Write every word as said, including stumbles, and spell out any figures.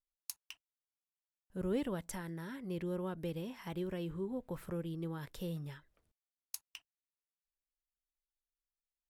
Rũĩ rwa Tana nĩruo rwa mbere harĩ ũraihu gũkũ bũrũri-inĩ wa Kenya.